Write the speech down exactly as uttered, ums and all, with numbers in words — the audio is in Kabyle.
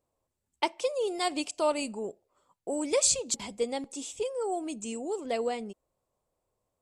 Akken yenna Victor Hugo: ulac iǧehden am tikti iwumi d-yewweḍ lawan-is.